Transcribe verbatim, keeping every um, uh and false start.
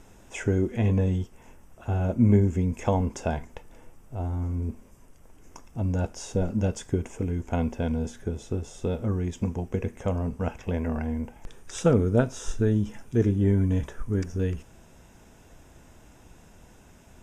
through any uh, moving contact, um, and that's uh, that's good for loop antennas because there's uh, a reasonable bit of current rattling around. So that's the little unit with the